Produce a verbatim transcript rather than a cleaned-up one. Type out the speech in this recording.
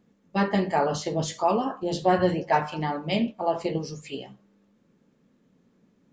Va tancar la seva escola i es va dedicar finalment a la filosofia.